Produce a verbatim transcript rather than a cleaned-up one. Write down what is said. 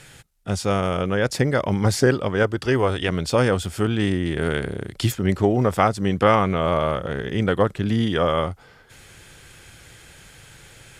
Altså, når jeg tænker om mig selv og hvad jeg bedriver, jamen så er jeg jo selvfølgelig øh, gift med min kone og far til mine børn, og øh, en, der godt kan lide, og